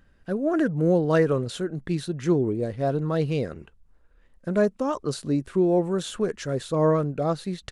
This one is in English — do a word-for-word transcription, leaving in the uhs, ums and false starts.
I wanted more light on a certain piece of jewelry I had in my hand, and I thoughtlessly threw over a switch I saw on Darcy's